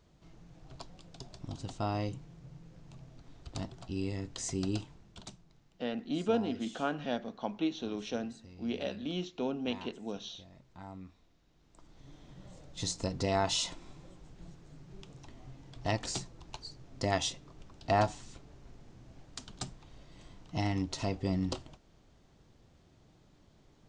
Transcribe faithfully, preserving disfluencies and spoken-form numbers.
multiply .exe. And even if we can't have a complete solution, we at least don't make it worse. Okay. Um, just that dash x dash f and type in